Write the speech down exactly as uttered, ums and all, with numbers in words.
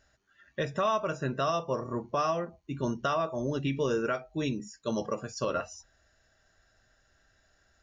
Estaba presentada por RuPaul y contaba con un equipo de drag queens como profesoras.